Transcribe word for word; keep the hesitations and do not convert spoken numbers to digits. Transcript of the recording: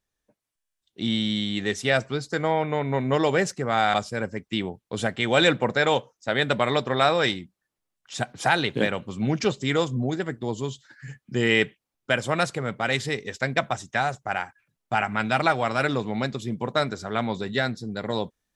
y decías, pues este no, no, no, no lo ves que va a ser efectivo. O sea, que igual el portero se avienta para el otro lado y sale, sí. Pero pues muchos tiros muy defectuosos de personas que me parece están capacitadas para, para mandarla a guardar en los momentos importantes. Hablamos de Jansen, de Rodó